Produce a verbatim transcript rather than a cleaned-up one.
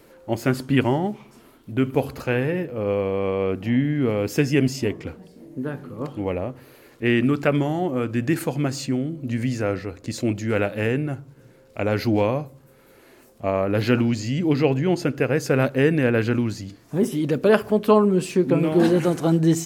en s'inspirant de portraits euh, du euh, seizième siècle. D'accord. Voilà. Et notamment euh, des déformations du visage qui sont dues à la haine, à la joie, à la jalousie. Aujourd'hui, on s'intéresse à la haine et à la jalousie. Oui, il n'a pas l'air content, le monsieur, comme que vous êtes en train de dessiner.